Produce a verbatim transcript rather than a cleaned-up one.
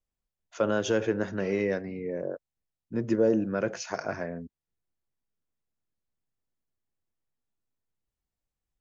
فانا شايف ان احنا ايه يعني، آه، ندي باقي المراكز حقها يعني.